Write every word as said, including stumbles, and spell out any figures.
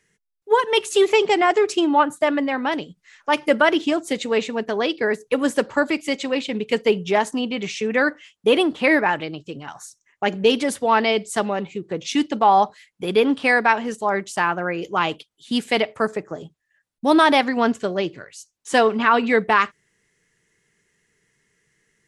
What makes you think another team wants them and their money? Like the Buddy Hield situation with the Lakers, it was the perfect situation because they just needed a shooter. They didn't care about anything else. Like they just wanted someone who could shoot the ball. They didn't care about his large salary. Like he fit it perfectly. Well, not everyone's the Lakers. So now you're back